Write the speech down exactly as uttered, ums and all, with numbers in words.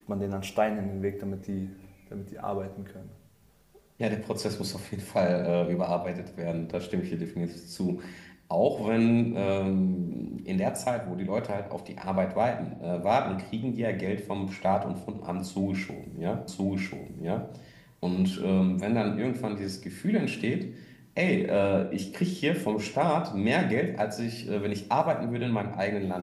man denen einen Stein in den Weg, damit die, damit die arbeiten können. Ja, der Prozess muss auf jeden Fall äh, überarbeitet werden, da stimme ich dir definitiv zu. Auch wenn ähm, in der Zeit, wo die Leute halt auf die Arbeit warten, äh, warten, kriegen die ja Geld vom Staat und vom Amt zugeschoben, ja, zugeschoben, ja. Und ähm, wenn dann irgendwann dieses Gefühl entsteht, ey, äh, ich kriege hier vom Staat mehr Geld, als ich, äh, wenn ich arbeiten würde in meinem eigenen Land.